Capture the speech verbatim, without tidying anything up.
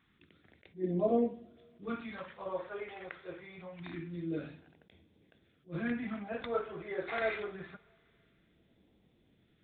بالمرض وكل الطرفين مستفيد بإذن الله. وهذه الندوة هي سند